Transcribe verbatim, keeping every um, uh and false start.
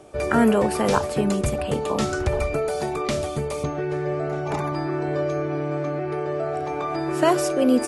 and also that two meter cable. First we need